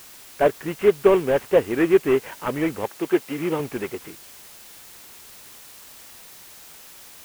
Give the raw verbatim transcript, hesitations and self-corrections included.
তার ক্রিকেট দল ম্যাচটা হেরে যেতে আমি ওই ভক্তকে টিভি ভাঙতে দেখেছি।